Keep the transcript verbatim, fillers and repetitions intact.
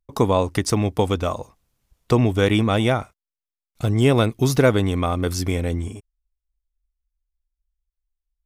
šokoval, keď som mu povedal: tomu verím aj ja. A nie len uzdravenie máme v zmierení.